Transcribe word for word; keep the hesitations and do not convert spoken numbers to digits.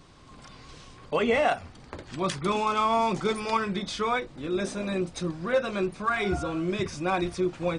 Oh, yeah. What's going on? Good morning, Detroit. You're listening to Rhythm and Praise on Mix ninety-two point